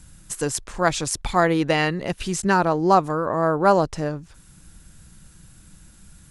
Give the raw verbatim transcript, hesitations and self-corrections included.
this precious party, then, if he's not a lover or a relative?